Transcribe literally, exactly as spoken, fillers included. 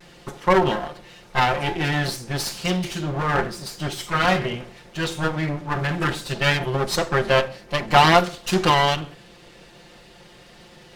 prologue. Uh, it is this hymn to the Word. It's this describing just what we remember today in the Lord's Supper, that, that God took on